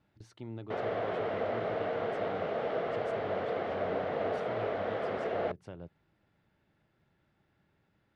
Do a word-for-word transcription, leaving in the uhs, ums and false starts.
z kim negocjowałeś warunki tej pracy, przedstawiałeś także swoje ambicje, swoje cele.